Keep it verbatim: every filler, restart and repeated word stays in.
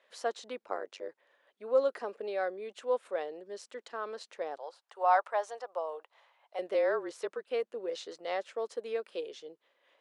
such a departure, you will accompany our mutual friend, Mister Thomas Traddles, to our present abode, and there reciprocate the wishes natural to the occasion,